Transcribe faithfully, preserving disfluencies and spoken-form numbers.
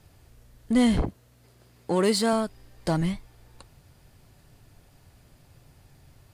ねえ、俺じゃダメ？